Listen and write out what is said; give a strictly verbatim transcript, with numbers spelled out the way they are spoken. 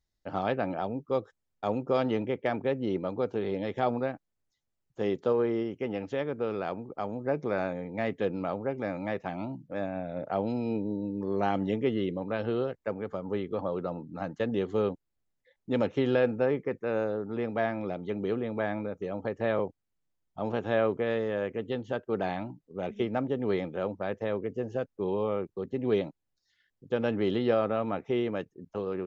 hỏi rằng ổng có ổng có những cái cam kết gì mà ổng có thực hiện hay không đó, thì tôi cái nhận xét của tôi là ổng ổng rất là ngay trình, mà ổng rất là ngay thẳng. À, ổng làm những cái gì mà ổng đã hứa trong cái phạm vi của hội đồng hành chính địa phương. Nhưng mà khi lên tới cái uh, liên bang, làm dân biểu liên bang đó, thì ông phải theo ông phải theo cái cái chính sách của đảng, và khi nắm chính quyền thì ông phải theo cái chính sách của của chính quyền. Cho nên vì lý do đó mà khi mà